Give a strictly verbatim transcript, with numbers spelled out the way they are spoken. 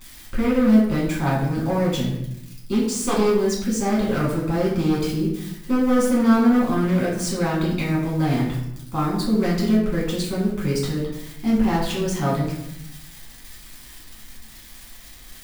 Prato had been tribal in origin. Each city was presided over by a deity who was the nominal owner of the surrounding arable land. Farms were rented or purchased from the priesthood, and pasture was held in